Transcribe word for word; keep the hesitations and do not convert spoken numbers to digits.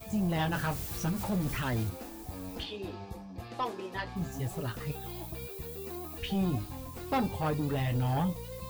จริงแล้วนะครับสังคมไทยพี่ต้องมีหน้าที่เสียสละให้พี่ต้องคอยดูแลน้อง